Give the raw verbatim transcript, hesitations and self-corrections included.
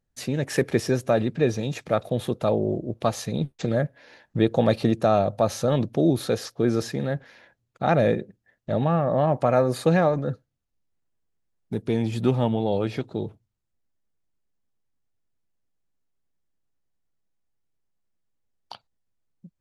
medicina que você precisa estar ali presente para consultar o, o paciente, né? Ver como é que ele tá passando, pulso, essas coisas assim, né? Cara, é, é uma, uma parada surreal, né? Depende do ramo, lógico.